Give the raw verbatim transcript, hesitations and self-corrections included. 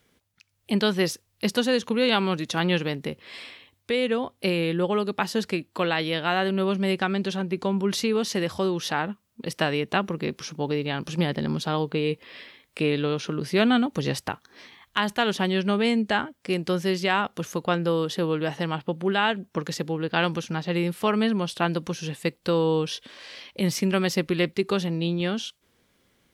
Entonces, esto se descubrió, ya hemos dicho, años veinte. Pero eh, luego lo que pasó es que con la llegada de nuevos medicamentos anticonvulsivos se dejó de usar esta dieta, porque pues, supongo que dirían, pues mira, tenemos algo que, que lo soluciona, ¿no? Pues ya está. Hasta los años noventa, que entonces ya pues fue cuando se volvió a hacer más popular, porque se publicaron pues una serie de informes mostrando pues sus efectos en síndromes epilépticos en niños